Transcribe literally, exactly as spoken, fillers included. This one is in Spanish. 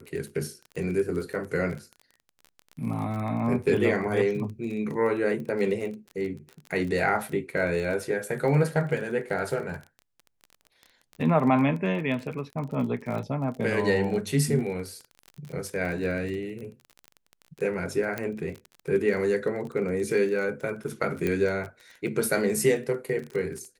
que después tienen de ser los campeones. No, Entonces, digamos, hay un, un rollo ahí también, hay, gen- hay, hay de África, de Asia, están como los campeones de cada zona, sí, normalmente deberían ser los campeones de cada zona, pero ya hay pero muchísimos, o sea, ya hay demasiada gente. Entonces, digamos, ya como que uno dice ya tantos partidos ya, y pues también siento que pues